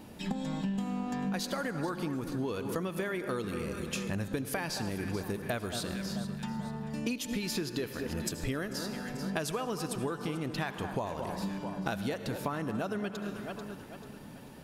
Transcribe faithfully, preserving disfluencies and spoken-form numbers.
I started working with wood from a very early age and have been fascinated with it ever since. Each piece is different in its appearance, as well as its working and tactile qualities. I've yet to find another material.